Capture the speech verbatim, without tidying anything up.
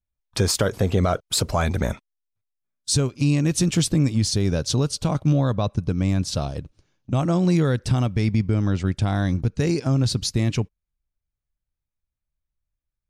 to start thinking about supply and demand. So, Ian, it's interesting that you say that. So let's talk more about the demand side. Not only are a ton of baby boomers retiring, but they own a substantial